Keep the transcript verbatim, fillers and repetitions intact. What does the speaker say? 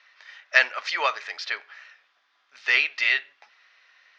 And a few other things, too. They did